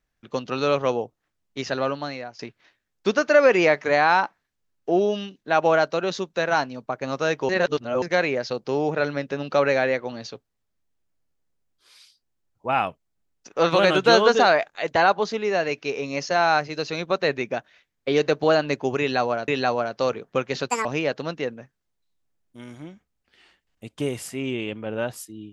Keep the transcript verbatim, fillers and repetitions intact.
el control de los robots y salvar la humanidad, sí. ¿Tú te atreverías a crear un laboratorio subterráneo para que no te descubran? ¿Tú no lo buscarías o tú realmente nunca bregarías con eso? Wow. Porque bueno, tú, te, tú de... sabes, está la posibilidad de que en esa situación hipotética ellos te puedan descubrir el laboratorio, el laboratorio porque eso es tecnología, ¿tú me entiendes? Uh-huh. Es que sí, en verdad sí.